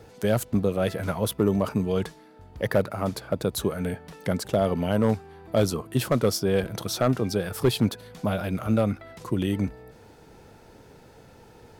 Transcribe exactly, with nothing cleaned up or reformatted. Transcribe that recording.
Werftenbereich eine Ausbildung machen wollt. Eckhard Arndt hat dazu eine ganz klare Meinung. Also, ich fand das sehr interessant und sehr erfrischend, mal einen anderen Kollegen